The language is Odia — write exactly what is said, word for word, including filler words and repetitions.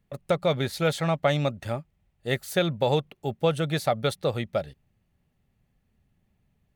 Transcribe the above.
ସର୍ବୋତ୍ତକ ବିଶ୍ଳେଷଣ ପାଇଁ ମଧ୍ୟ ଏକ୍ସେଲ୍ ବହୁତ ଉପଯୋଗୀ ସାବ୍ୟସ୍ତ ହୋଇପାରେ ।